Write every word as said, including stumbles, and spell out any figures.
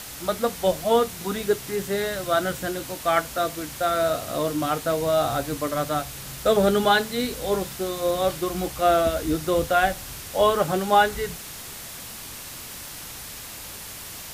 मतलब बहुत बुरी गति से वानर सैनिक को काटता पीटता और मारता हुआ आगे बढ़ रहा था। तब हनुमान जी और उस और दुर्मुख का युद्ध होता है और हनुमान जी